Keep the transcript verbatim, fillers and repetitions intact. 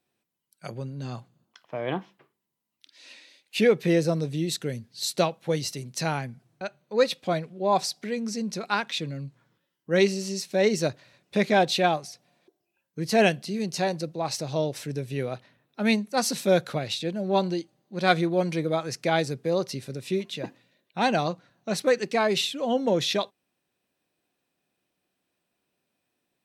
I wouldn't know. Fair enough. Q appears on the view screen. Stop wasting time. At which point, Worf springs into action and raises his phaser. Picard shouts, Lieutenant, do you intend to blast a hole through the viewer? I mean, that's a fair question, and one that would have you wondering about this guy's ability for the future. I know. I expect the guy sh- almost shot